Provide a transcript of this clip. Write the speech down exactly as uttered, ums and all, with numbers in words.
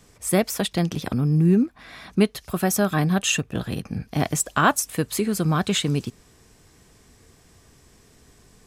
selbstverständlich anonym, mit Professor Reinhard Schüppel reden. Er ist Arzt für psychosomatische Medizin